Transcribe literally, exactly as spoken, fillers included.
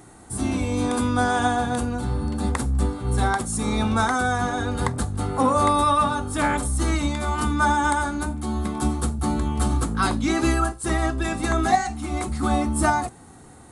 Taxi man, taxi man, oh taxi man, I'll give you a tip if you make it quick.